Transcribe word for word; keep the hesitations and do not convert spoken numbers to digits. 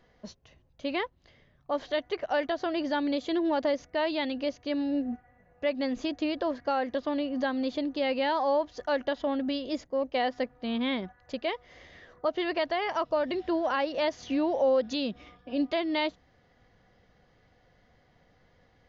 ठीक है। Obstetric ultrasound examination हुआ था इसका, यानी कि इसकी प्रेगनेंसी थी तो उसका अल्ट्रासाउंड एग्जामिनेशन किया गया। ऑब्स अल्ट्रासाउंड भी इसको कह सकते हैं, ठीक है। और फिर वो कहता है according to I S U O ji international